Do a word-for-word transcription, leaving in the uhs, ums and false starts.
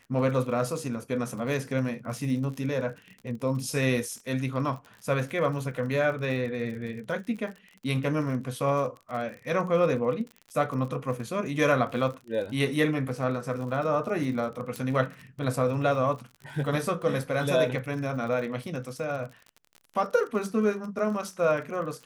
mover los brazos y las piernas a la vez, créeme, así de inútil era. Entonces él dijo, no, ¿sabes qué? Vamos a cambiar de, de- de táctica. Y en cambio me empezó a... Era un juego de vóley, estaba con otro profesor y yo era la pelota. Ya. Y, y él me empezaba a lanzar de un lado a otro y la otra persona igual, me lanzaba de un lado a otro. Con eso, con la esperanza de que Claro. aprenda a nadar, imagínate, o sea, fatal, pues tuve un trauma hasta creo los